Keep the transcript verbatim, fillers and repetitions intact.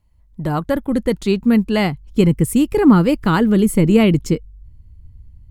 Doctor குடுத்த ட்ரீட்மெண்ட்ல எனக்கு சீக்கிரமாவே கால் வலி சரியாயிடுச்சு.